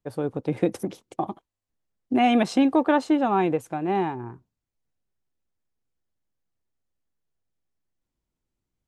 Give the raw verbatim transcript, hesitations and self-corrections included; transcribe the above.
そういうこと言うときっと。ねえ、今深刻らしいじゃないですかね。